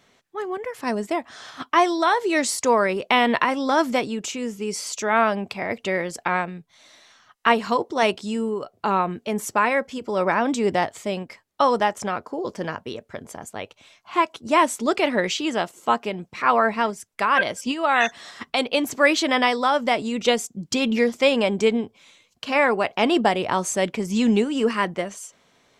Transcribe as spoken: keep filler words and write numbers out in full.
Oh, I wonder if I was there. I love your story, and I love that you choose these strong characters. Um, I hope, like, you, um, inspire people around you that think, "Oh, that's not cool to not be a princess." Like, heck yes, look at her. She's a fucking powerhouse goddess. You are an inspiration, and I love that you just did your thing and didn't care what anybody else said because you knew you had this